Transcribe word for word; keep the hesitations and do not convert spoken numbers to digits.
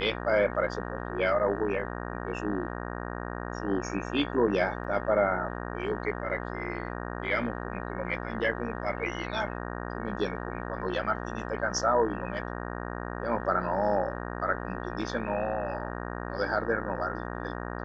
es para, para ese puesto. Ya Araujo ya cumplió su, su, su ciclo, ya está para, digo que para que, digamos, como que lo metan ya como para rellenar, ¿sí me entiendes? Como cuando ya Martín esté cansado y lo metan, digamos, para no, para como quien dice, no, no dejar de renovar el, el